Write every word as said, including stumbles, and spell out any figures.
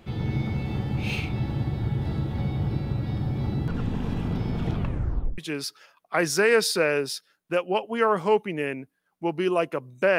Isaiah says that what we are hoping in will be like a bed